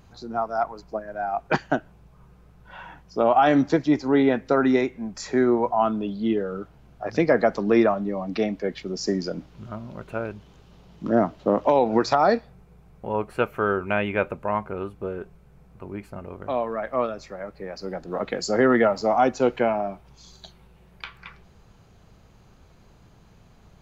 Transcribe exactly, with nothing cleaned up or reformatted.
and how that was playing out. So I am fifty-three and thirty-eight and two on the year. I think I got the lead on you on game picks for the season. No, we're tied. Yeah. So, oh, we're tied? Well, except for now you got the Broncos, but the week's not over. Oh, right. Oh, that's right. Okay, yeah, so we got the Okay, so here we go. So I took uh